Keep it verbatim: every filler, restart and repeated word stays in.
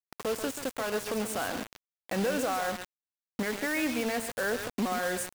closest to farthest from the Sun, and those are Mercury, Venus, Earth, Mars,